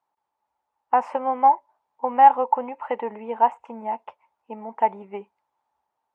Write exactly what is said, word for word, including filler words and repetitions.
À ce moment, Omer reconnut près de lui Rastignac et Montalivet.